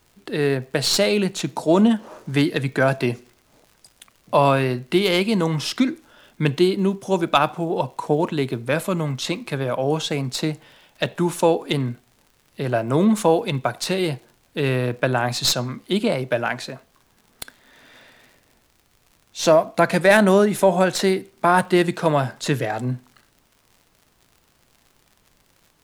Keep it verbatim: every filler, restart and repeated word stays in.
øh, basale til grunde ved, at vi gør det. Og øh, det er ikke nogen skyld, men det, nu prøver vi bare på at kortlægge, hvad for nogle ting kan være årsagen til, at du får en, eller nogen får en bakteriebalance, øh, som ikke er i balance. Så der kan være noget i forhold til bare det, at vi kommer til verden.